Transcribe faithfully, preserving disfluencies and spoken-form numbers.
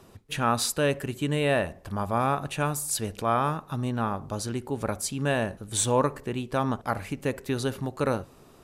Část té krytiny je tmavá a část světlá a my na baziliku vracíme vzor, který tam architekt Josef Mokr